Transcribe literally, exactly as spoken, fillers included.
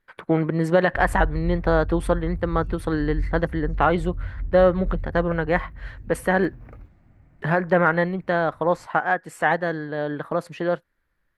تكون بالنسبة لك أسعد من إن أنت توصل لأن أنت ما توصل للهدف اللي أنت عايزه. ده ممكن تعتبره نجاح. بس هل هل ده معناه إن أنت خلاص حققت السعادة اللي خلاص مش هتقدر